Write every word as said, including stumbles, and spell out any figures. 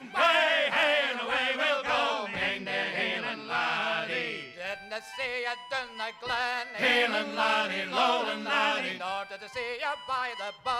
Hey, hey, and away we'll go, ding, ding, Heelan laddie. Didn't I see you down the glen, Heelan laddie, Lowland laddie, north of the sea, by the boat.